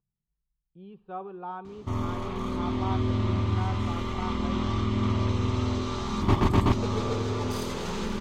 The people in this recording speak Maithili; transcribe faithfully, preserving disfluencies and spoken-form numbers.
ई सब लामी थाने छापाक एकटा शाखा अछि।